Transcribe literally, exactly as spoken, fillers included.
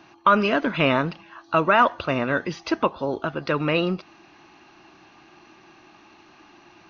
On the other hand, a route planner is typical of a domain